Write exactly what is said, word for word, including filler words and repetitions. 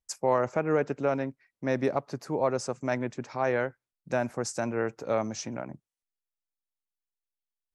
for federated learning may be up to two orders of magnitude higher than for standard uh, machine learning.